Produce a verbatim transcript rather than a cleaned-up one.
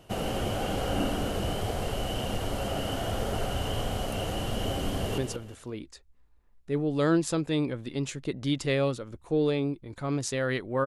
Of the fleet. They will learn something of the intricate details of the cooling and commissariat work